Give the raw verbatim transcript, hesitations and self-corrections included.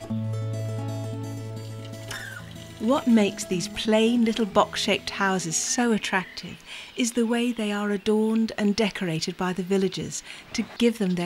What makes these plain little box-shaped houses so attractive is the way they are adorned and decorated by the villagers to give them their